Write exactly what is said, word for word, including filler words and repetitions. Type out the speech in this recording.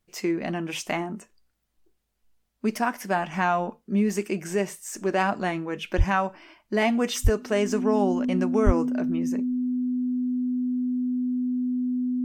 to and understand. We talked about how music exists without language, but how language still plays a role in the world of music.